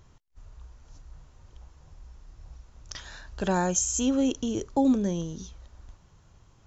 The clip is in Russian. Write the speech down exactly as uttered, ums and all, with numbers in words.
красивый и умный